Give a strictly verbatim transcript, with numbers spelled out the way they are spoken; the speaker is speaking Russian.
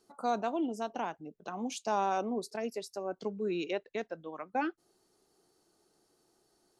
довольно затратный, потому что, ну, строительство трубы это, это дорого.